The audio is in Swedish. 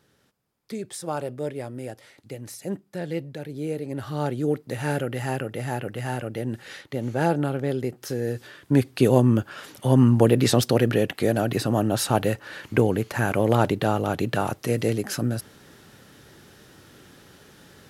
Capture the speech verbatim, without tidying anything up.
Typsvaret börjar med att den centerledda regeringen har gjort det här och det här och det här och det här och den, den värnar väldigt mycket om, om både de som står i brödköna och de som annars har det dåligt här och ladida, ladida. Det är det liksom...